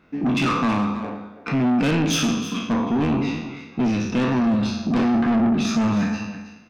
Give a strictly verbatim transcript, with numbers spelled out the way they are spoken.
утихала. Комендантша успокоилась и заставила нас долго рисовать.